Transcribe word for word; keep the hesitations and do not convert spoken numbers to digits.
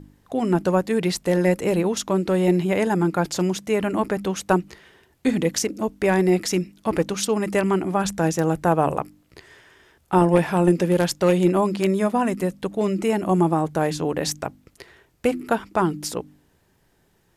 Kunnat ovat yhdistelleet eri uskontojen ja elämänkatsomustiedon opetusta yhdeksi oppiaineeksi opetussuunnitelman vastaisella tavalla. Aluehallintovirastoihin onkin jo valitettu kuntien omavaltaisuudesta. Pekka Pantsu.